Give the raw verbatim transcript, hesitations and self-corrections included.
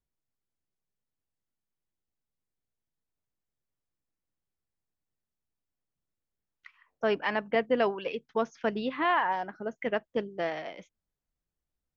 طيب انا بجد لو لقيت وصفة ليها، انا خلاص كتبت ال